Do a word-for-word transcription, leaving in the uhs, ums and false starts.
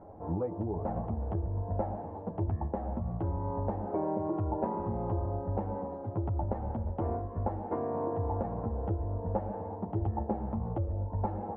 Lakewood.